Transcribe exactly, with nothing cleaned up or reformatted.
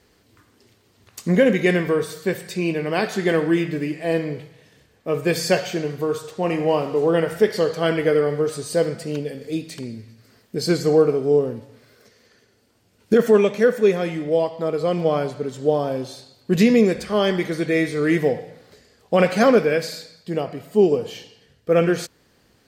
I'm going to begin in verse fifteen, and I'm actually going to read to the end of this section in verse twenty-one, but we're going to fix our time together on verses seventeen and eighteen. This is the word of the Lord. Therefore, look carefully how you walk, not as unwise, but as wise, redeeming the time because the days are evil. On account of this, do not be foolish, but understand.